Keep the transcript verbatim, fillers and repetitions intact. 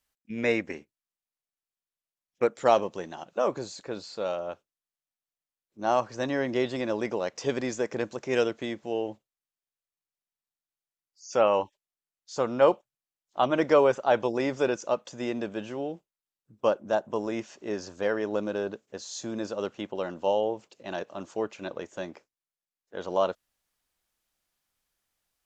Maybe, but probably not. No, because because uh, no, because then you're engaging in illegal activities that could implicate other people. So so nope. I'm gonna go with I believe that it's up to the individual, but that belief is very limited as soon as other people are involved, and I unfortunately think there's a lot of